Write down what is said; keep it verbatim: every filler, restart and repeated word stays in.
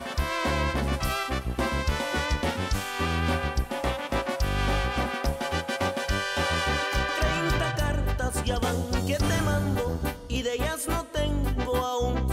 Treinta cartas ya van que te mando y de ellas no tengo aún